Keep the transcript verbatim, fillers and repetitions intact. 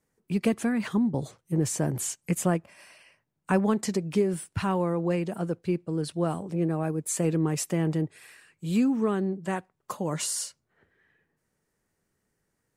you get very humble in a sense. It's like, I wanted to give power away to other people as well. You know, I would say to my stand-in, you run that course